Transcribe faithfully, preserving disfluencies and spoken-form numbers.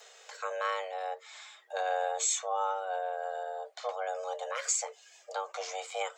mal euh, euh, soit euh, pour le mois de mars. Donc je vais faire